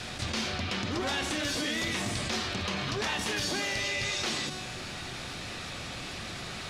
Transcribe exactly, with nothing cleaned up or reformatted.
Rest in peace. Rest in peace.